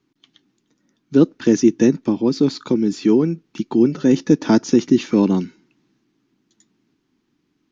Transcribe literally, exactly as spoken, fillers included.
Wird Präsident Barrosos Kommission die Grundrechte tatsächlich fördern?